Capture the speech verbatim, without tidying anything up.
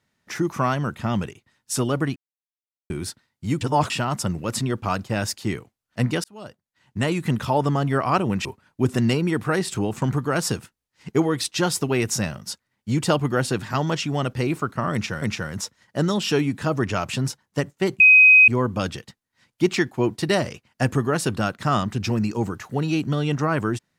True crime or comedy, celebrity news, you can lock shots on what's in your podcast queue. And guess what? Now you can call them on your auto insurance with the Name Your Price tool from Progressive. It works just the way it sounds. You tell Progressive how much you want to pay for car insurance, and they'll show you coverage options that fit your budget. Get your quote today at Progressive dot com to join the over twenty-eight million drivers